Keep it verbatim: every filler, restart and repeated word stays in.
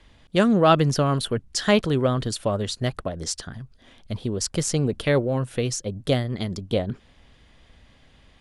Young Robin's arms were tightly round his father's neck by this time, and he was kissing the careworn face again and again.